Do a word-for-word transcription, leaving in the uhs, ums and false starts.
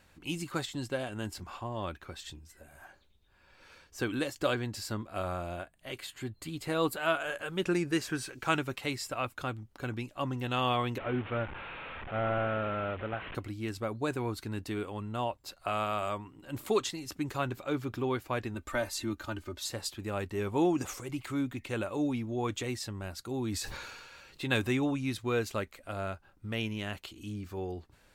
Easy questions there, and then some hard questions there. So let's dive into some uh, extra details. Uh, admittedly, this was kind of a case that I've kind of, kind of been umming and ahhing over uh, the last couple of years about whether I was going to do it or not. Um, unfortunately, it's been kind of over-glorified in the press, who are kind of obsessed with the idea of, oh, the Freddy Krueger killer, oh, he wore a Jason mask, oh, he's... You know, they all use words like uh, maniac, evil,